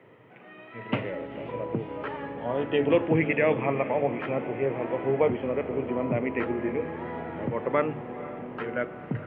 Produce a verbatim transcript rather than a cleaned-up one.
মই টেবুলত পঢ়ি কেতিয়াও ভাল নাপাওঁ, মই বিচনাত পঢ়িয়ে ভাল পাওঁ। সৰুৰ পৰা বিচনাতে পঢ়োঁ, যিমান দামী টেবুল দিলোঁ। বৰ্তমান এইবিলাক